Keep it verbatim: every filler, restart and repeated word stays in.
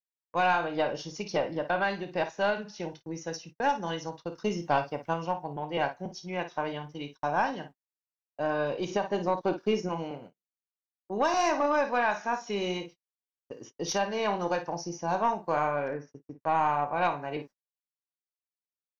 Voilà, il y a je sais qu'il y a il y a pas mal de personnes qui ont trouvé ça super dans les entreprises. Il paraît qu'il y a plein de gens qui ont demandé à continuer à travailler en télétravail, heu et certaines entreprises l'ont ouais, ouais, ouais, voilà, ça c'est jamais on n'aurait pensé ça avant, quoi, heu, c'était pas voilà, on allait